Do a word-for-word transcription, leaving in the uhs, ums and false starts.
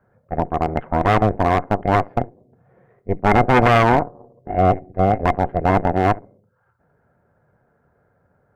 pero para mejorar el trabajo que hace. Y por otro lado, este, la posibilidad de tener